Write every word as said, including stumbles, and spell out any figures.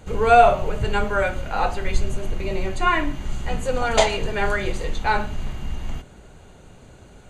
grow with the number of observations since the beginning of time, and similarly the memory usage. Um,